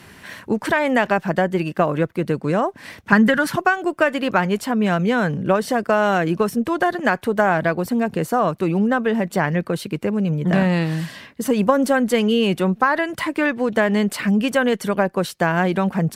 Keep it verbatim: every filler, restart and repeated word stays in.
우크라이나가 받아들이기가 어렵게 되고요. 반대로 서방 국가들이 많이 참여하면 러시아가 이것은 또 다른 나토다라고 생각해서 또 용납을 하지 않을 것이기 때문입니다. 네. 그래서 이번 전쟁이 좀 빠른 타결보다는 장기전에 들어갈 것이다 이런 관점